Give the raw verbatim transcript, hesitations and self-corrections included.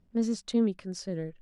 Missus Toomey considered.